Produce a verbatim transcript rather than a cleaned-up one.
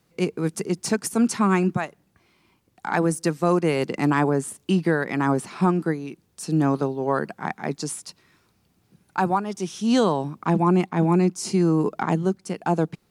it, it took some time, but I was devoted and I was eager and I was hungry to know the Lord. I, I just, I wanted to heal. I wanted, I wanted to, I looked at other people